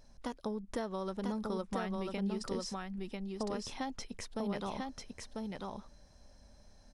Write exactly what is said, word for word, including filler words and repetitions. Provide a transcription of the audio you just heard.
That old devil of an that uncle of mine, we can use this. Of mine, we can use oh, this. I can't explain oh, it all. I can't explain it all.